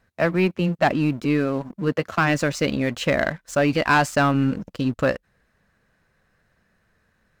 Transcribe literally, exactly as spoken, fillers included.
everything that you do with the clients are sitting in your chair. So you can ask them, can you put